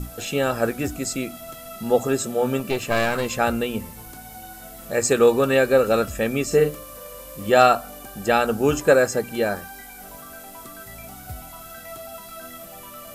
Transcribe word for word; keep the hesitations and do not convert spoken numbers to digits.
फहाशियाँ हरगिज़ किसी मुखलिस मोमिन के शायान शान नहीं है। ऐसे लोगों ने अगर गलतफहमी से या जानबूझकर ऐसा किया है